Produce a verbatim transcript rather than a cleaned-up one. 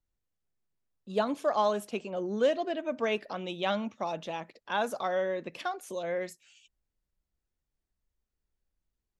Young for All is taking a little bit of a break on the Young Project, as are the counselors.